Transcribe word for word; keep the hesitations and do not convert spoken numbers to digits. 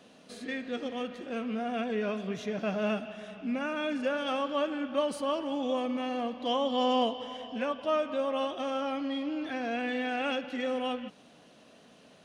سدرة ما يغشى ما زاغ البصر وما طغى لقد رأى من آيات ربه